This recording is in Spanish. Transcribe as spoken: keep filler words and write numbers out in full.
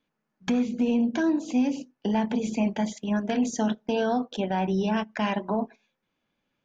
Desde entonces, la presentación del sorteo quedaría a cargo